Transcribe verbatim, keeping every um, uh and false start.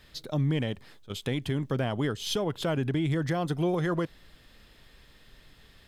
a minute, so stay tuned for that. We are so excited to be here. John Zaghloul here with